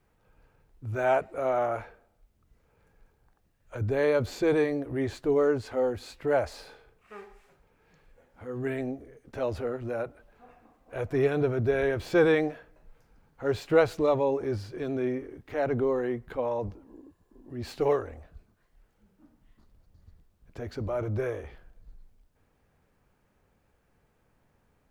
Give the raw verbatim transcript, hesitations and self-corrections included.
that uh, a day of sitting restores her stress. Her ring tells her that at the end of a day of sitting, her stress level is in the category called restoring. It takes about a day.